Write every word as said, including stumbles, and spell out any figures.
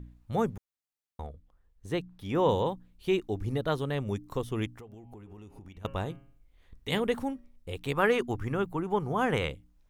মই বুজি নাপাওঁ যে কিয় সেই অভিনেতাজনে মুখ্য চৰিত্ৰবোৰ কৰিবলৈ সুবিধা পায়। তেওঁ দেখোন একেবাৰেই অভিনয় কৰিব নোৱাৰে।